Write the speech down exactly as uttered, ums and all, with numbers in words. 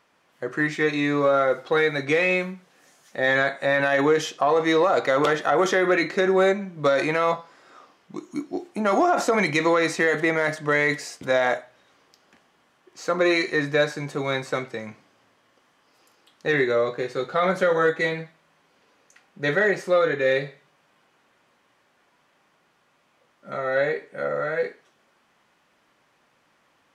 I appreciate you uh, playing the game, and I, and I wish all of you luck. I wish I wish everybody could win, but you know, we, we, you know, we'll have so many giveaways here at B M X Breaks that somebody is destined to win something. There we go. Okay, so comments are working. They're very slow today. All right, all right.